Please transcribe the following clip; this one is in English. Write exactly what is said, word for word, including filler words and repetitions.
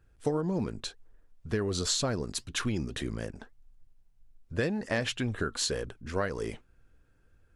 For a moment, there was a silence between the two men. Then Ashton-Kirk said, dryly,